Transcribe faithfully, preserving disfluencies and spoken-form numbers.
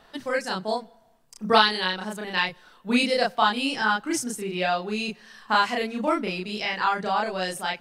For example, Brian and I, my husband and I, we did a funny uh, Christmas video. We uh, had a newborn baby, and our daughter was like